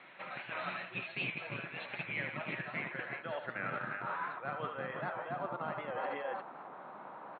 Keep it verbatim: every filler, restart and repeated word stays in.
That was a that, that was an idea. idea.